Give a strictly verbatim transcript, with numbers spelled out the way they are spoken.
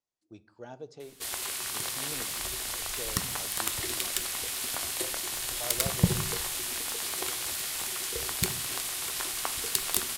We gravitate to community to share our deep love. Our love is